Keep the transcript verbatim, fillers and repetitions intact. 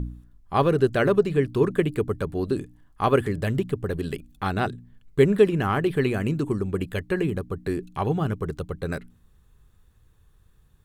அவரது தளபதிகள் தோற்கடிக்கப்பட்டபோது அவர்கள் தண்டிக்கப்படவில்லை, ஆனால் பெண்களின் ஆடைகளை அணிந்து கொள்ளும்படி கட்டளையிடப்பட்டு அவமானப்படுத்தப்பட்டனர்.